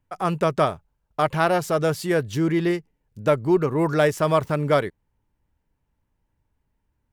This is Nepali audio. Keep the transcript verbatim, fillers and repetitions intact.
अन्ततः अठार सदस्यीय ज्युरीले द गुड रोडलाई समर्थन गर्यो।